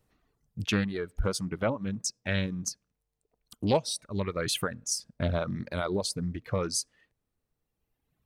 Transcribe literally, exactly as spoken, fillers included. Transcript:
journey of personal development and lost a lot of those friends. Um, and I lost them because